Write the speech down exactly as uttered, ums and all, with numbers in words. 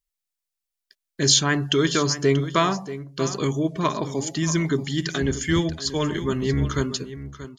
Es scheint durchaus denkbar, dass Europa auch auf diesem Gebiet eine Führungsrolle übernehmen könnte.